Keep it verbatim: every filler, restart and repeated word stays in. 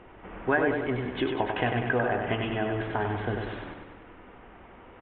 Where is Institute of Chemical and Engineering Sciences?